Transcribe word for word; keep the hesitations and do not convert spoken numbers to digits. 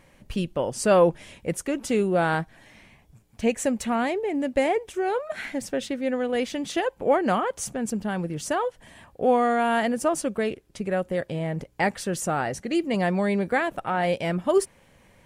people. So it's good to uh, take some time in the bedroom, especially if you're in a relationship or not. Spend some time with yourself. Or uh, and it's also great to get out there and exercise. Good evening. I'm Maureen McGrath. I am host.